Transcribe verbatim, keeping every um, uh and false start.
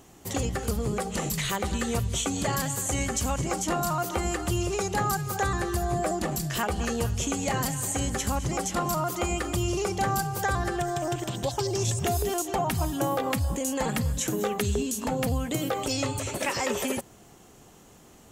के गोर खाली अखिया से झर झर गिरता लोर खाली अखिया से झर झर गिरता लोर बलिस्टर बहलौत ना छोड़ी गोड़ के काहे